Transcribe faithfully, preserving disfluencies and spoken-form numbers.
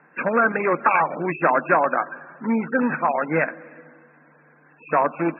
从来没有大呼小叫的，你真讨厌。小猪